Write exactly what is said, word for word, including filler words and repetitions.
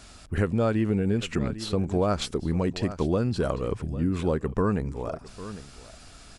We have not even an instrument, some glass that we might take the lens out of and use like a burning glass.